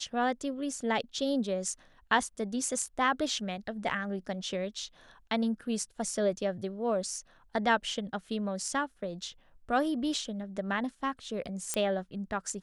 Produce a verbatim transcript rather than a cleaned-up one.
relatively slight changes as the disestablishment of the Anglican Church, an increased facility of divorce, adoption of female suffrage, prohibition of the manufacture and sale of intoxicating